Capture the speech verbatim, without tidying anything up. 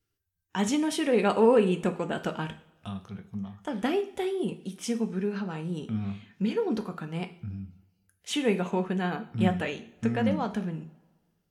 味の種類が多いとこだとある。あ、これこんな。ただ大体いちごブルーハワイ、うん、メロンとかかね、うん、種類が豊富な屋台とかでは、うん、多分